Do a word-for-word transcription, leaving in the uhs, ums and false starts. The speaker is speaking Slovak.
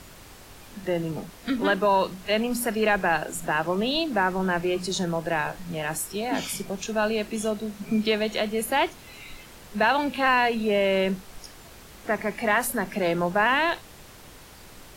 denimu. Uh-huh. Lebo denim sa vyrába z bavlny. Bavlna viete, že modrá nerastie, ak si počúvali epizódu deväť a desať. Bavlnka je taká krásna krémová,